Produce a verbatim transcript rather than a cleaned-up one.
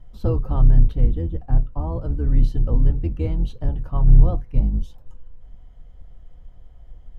Also commentated at all of the recent Olympic Games and Commonwealth Games.